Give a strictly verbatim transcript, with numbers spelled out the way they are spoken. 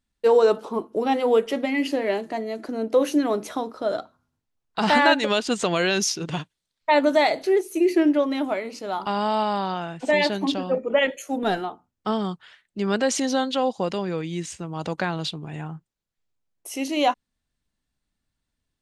有我的朋，我感觉我这边认识的人，感觉可能都是那种翘课的，啊，大家都那你们是怎么认识的？大家都在就是新生中那会儿认识了，啊，新大家从此就生周，不再出门了。嗯，你们的新生周活动有意思吗？都干了什么呀？其实也